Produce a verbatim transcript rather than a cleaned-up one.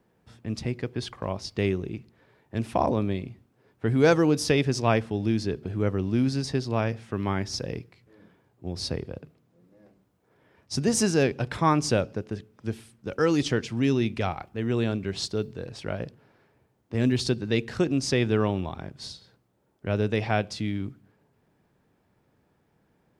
and take up his cross daily and follow me. For whoever would save his life will lose it, but whoever loses his life for my sake will save it. So this is a, a concept that the, the, the early church really got. They really understood this, right? They understood that they couldn't save their own lives. Rather, they had to